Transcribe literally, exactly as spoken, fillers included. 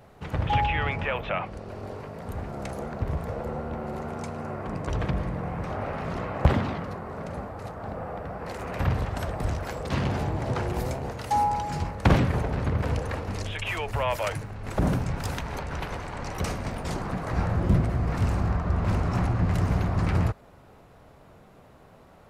Securing Delta. Secure Bravo.